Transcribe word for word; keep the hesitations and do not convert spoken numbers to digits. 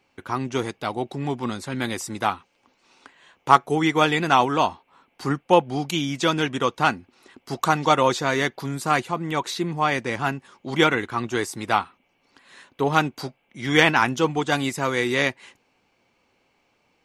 강조했다고 국무부는 설명했습니다. 박 고위 관리는 아울러 불법 무기 이전을 비롯한 북한과 러시아의 군사협력 심화에 대한 우려를 강조했습니다. 또한 북 유엔 안전보장이사회의